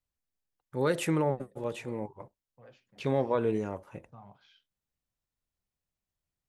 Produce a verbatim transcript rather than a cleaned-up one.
Ouais, tu me l'envoies, tu me l'envoies. Ouais, je Tu pense. m'envoies le lien après. Ça marche.